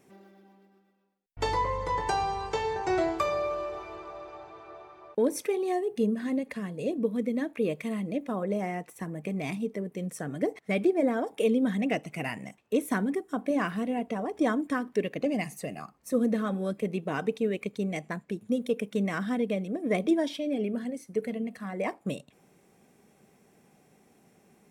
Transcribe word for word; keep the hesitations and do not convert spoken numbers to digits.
ඕස්ට්‍රේලියාවේ ගිම්හාන කාලේ බොහෝ දෙනා ප්‍රිය කරන්නේ පවුලේ අයත් සමග නෑ හිතවතුන් සමග වැඩි වෙලාවක් එලි මහන ගත කරන්න. ඒ සමගම අපේ ආහාර රටාවත් යම් තාක් දුරකට වෙනස් වෙනවා. සුහද හමුවකදී බාබිකියු එකකින් නැත්නම් පික්නික් එකකින් ආහාර ගැනීම වැඩි වශයෙන් එලි මහන සිදු කරන කාලයක් මේ.